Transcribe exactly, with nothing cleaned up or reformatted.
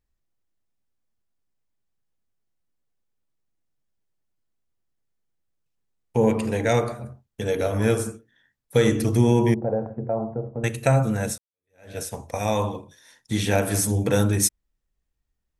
Pô, que legal, cara. Que legal mesmo. Foi tudo, me parece que tá um tanto conectado, né? Essa viagem a São Paulo, e já vislumbrando esse.